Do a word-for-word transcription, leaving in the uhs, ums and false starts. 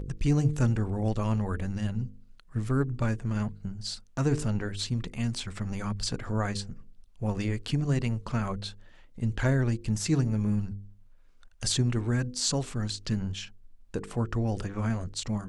The pealing thunder rolled onward, and then, reverbed by the mountains, other thunder seemed to answer from the opposite horizon, while the accumulating clouds, entirely concealing the moon, assumed a red, sulphurous tinge that foretold a violent storm.